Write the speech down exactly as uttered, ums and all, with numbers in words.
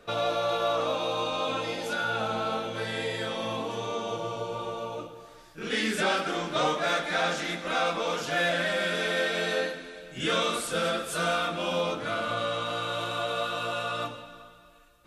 Liza drugoga kaži pravo že jo srca moga.